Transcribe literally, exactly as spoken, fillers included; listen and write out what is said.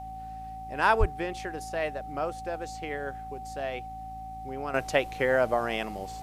And I would venture to say that most of us here would say we want to take care of our animals.